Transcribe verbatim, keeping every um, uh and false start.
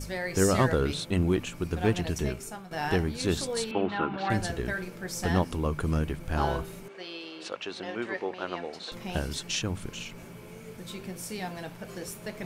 There are others in which, with the vegetative, there exists also the sensitive, but not the locomotive power, such as in movable animals, as shellfish. But you can see I'm going to put this thickener